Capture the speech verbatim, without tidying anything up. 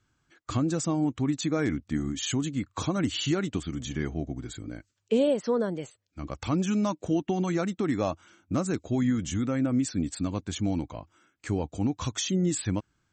患者さんを取り違えるっていう正直かなりヒヤリとする事例報告ですよね。ええ、そうなんです。なんか単純な口頭のやり取りがなぜこういう重大なミスにつながってしまうのか、今日はこの核心に迫って